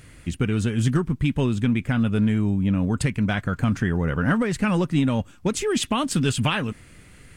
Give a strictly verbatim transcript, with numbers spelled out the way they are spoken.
But it was, a, it was a group of people who's going to be kind of the new, you know, we're taking back our country or whatever. And everybody's kind of looking, you know, what's your response to this violence?